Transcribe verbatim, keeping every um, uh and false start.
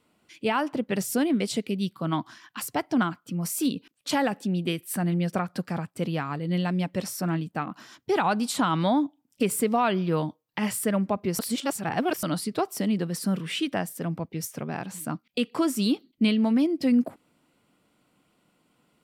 E altre persone invece che dicono: aspetta un attimo, sì, c'è la timidezza nel mio tratto caratteriale, nella mia personalità, però diciamo che se voglio essere un po' più estroversa, sono situazioni dove sono riuscita a essere un po' più estroversa. E così nel momento in cui